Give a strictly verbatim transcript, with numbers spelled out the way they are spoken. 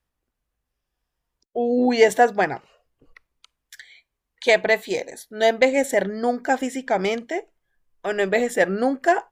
Uy, esta es buena. ¿Qué prefieres? ¿No envejecer nunca físicamente o no envejecer nunca,